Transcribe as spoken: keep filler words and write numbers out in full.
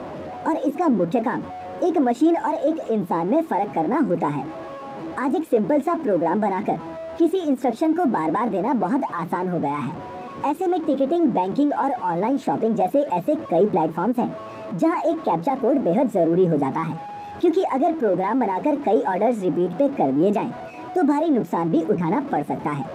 और इसका मुख्य काम एक मशीन और एक इंसान में फर्क करना होता है। आज एक सिंपल सा प्रोग्राम बनाकर किसी इंस्ट्रक्शन को बार बार देना बहुत आसान हो गया है। ऐसे में टिकटिंग, बैंकिंग और ऑनलाइन शॉपिंग जैसे ऐसे कई प्लेटफॉर्म्स हैं जहां एक कैप्चा कोड बेहद ज़रूरी हो जाता है, क्योंकि अगर प्रोग्राम बनाकर कई ऑर्डर्स रिपीट पे कर दिए जाएं तो भारी नुकसान भी उठाना पड़ सकता है।